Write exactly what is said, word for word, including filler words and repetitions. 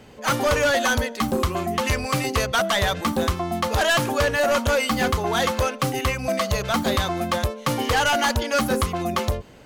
Akorio ilamiti kuro ilimu nije baka ya buta. Kore tuwene roto inyako waikon ilimu nije baka ya buta. Yara na kino sa siboni